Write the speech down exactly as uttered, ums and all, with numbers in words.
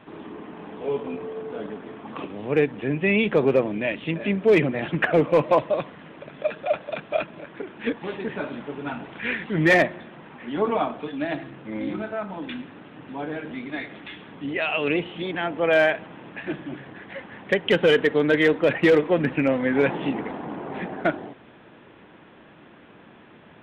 これ全然いいカゴだもんね。新品っぽいよね、カゴ。こうやって来た時得なんです。ね。夜はね、うん、夕方はもう我々できない。いやー、嬉しいな、これ。撤去されてこんだけよく喜んでるのは珍しい。